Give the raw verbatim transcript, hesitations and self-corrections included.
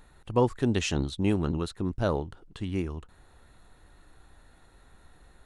To both conditions Newman was compelled to yield.